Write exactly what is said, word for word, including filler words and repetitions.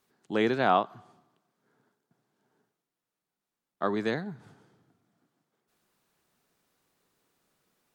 laid it out. Are we there?